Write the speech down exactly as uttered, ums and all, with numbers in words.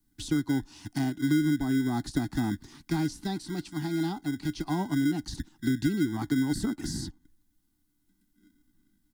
circle at lou lombardi rocks dot com. Guys, thanks so much for hanging out, and we'll catch you all on the next Loudini Rock and Roll Circus.